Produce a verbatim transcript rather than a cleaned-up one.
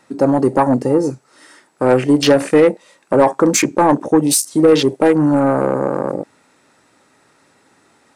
notamment des parenthèses. Euh, je l'ai déjà fait. Alors comme je suis pas un pro du stylet, j'ai pas une... Euh...